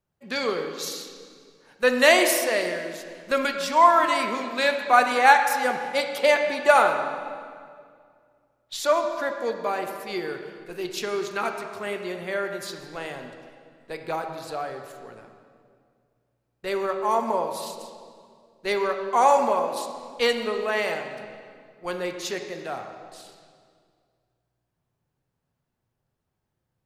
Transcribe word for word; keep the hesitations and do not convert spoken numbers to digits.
doers, the naysayers, the majority who lived by the axiom, it can't be done. So crippled by fear that they chose not to claim the inheritance of land that God desired for them. They were almost, they were almost in the land when they chickened out.